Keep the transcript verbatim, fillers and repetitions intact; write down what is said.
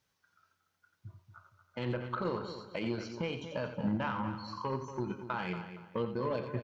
And of course I use page up and down to scroll through the file, although I prefer